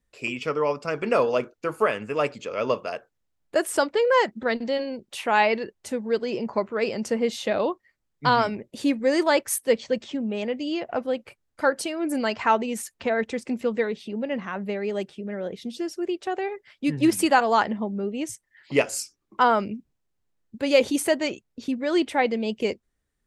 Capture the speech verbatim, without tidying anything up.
hate each other all the time. But no, like, they're friends. They like each other. I love that. That's something that Brendan tried to really incorporate into his show. Mm-hmm. Um, he really likes the like humanity of like cartoons and like how these characters can feel very human and have very like human relationships with each other. You mm-hmm. you see that a lot in home movies. Yes. Um, but yeah, he said that he really tried to make it